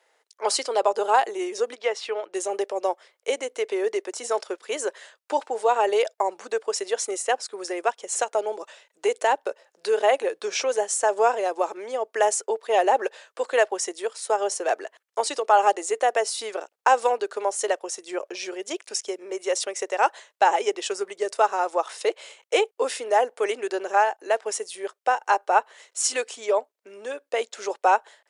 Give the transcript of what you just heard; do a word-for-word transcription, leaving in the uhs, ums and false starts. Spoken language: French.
Ensuite, on abordera les obligations des indépendants et des T P E, des petites entreprises, pour pouvoir aller en bout de procédure si nécessaire, parce que vous allez voir qu'il y a un certain nombre d'étapes, de règles, de choses à savoir et avoir mis en place au préalable pour que la procédure soit recevable. Ensuite, on parlera des étapes à suivre avant de commencer la procédure juridique, tout ce qui est médiation, et cetera. Pareil, il y a des choses obligatoires à avoir fait. Et au final, Pauline nous donnera la procédure pas à pas si le client ne paye toujours pas.